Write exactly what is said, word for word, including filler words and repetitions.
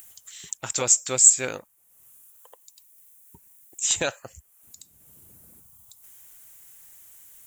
Ach, du hast, du hast ja, ja,